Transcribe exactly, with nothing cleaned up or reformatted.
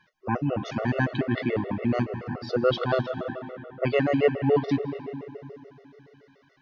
من مطمئنم که به خیابانی نبودم. صداش قطع. اگه نه یه بغضی